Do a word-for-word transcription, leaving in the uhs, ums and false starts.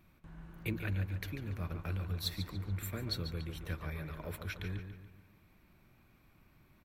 In einer Vitrine waren alle Holzfiguren fein säuberlich der Reihe nach aufgestellt.